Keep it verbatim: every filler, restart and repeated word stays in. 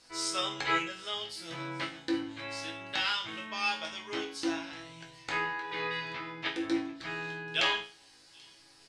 Sunburn and lonesome, sitting down in a bar by the roadside. Don't